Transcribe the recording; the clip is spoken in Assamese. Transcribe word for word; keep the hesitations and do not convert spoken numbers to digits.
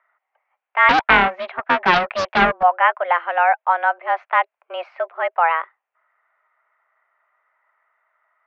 তাই আউজি থকা গাৰুকেইটাৰ বগা কোলাহলৰ অনভ্যস্তাত নিশ্চুপ হৈ পৰা